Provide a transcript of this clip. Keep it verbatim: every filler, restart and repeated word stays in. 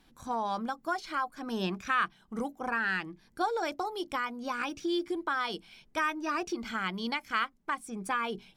ขอมแล้วก็ชาวเขมรค่ะรุกรานก็เลยต้องมีการย้ายที่ขึ้นไปการย้ายถิ่นฐานนี้นะคะตัดสินใจ